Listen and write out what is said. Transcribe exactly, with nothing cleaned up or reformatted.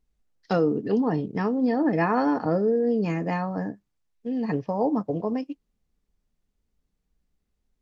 Ừ đúng rồi, nó mới nhớ rồi đó. Ở nhà tao ở thành phố mà cũng có mấy cái